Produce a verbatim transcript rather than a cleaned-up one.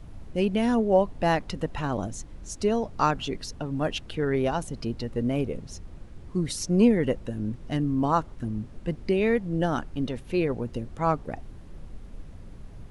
They now walk back to the palace, still objects of much curiosity to the natives, who sneered at them and mocked them, but dared not interfere with their progress.